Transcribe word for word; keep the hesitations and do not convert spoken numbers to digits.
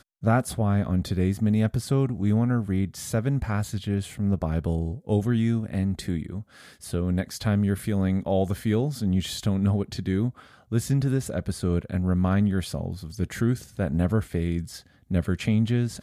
That's why on today's mini episode, we want to read seven passages from the Bible over you and to you. So next time you're feeling all the feels and you just don't know what to do, listen to this episode and remind yourselves of the truth that never fades, never changes,